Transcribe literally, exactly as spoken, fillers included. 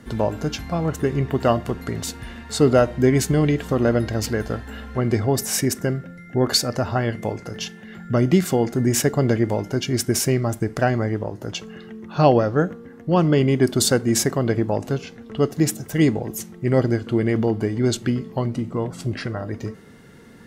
The voltage powers the input-output pins, so that there is no need for level translator when the host system works at a higher voltage. By default, the secondary voltage is the same as the primary voltage. However, one may need to set the secondary voltage to at least three volts in order to enable the U S B on-the-go functionality.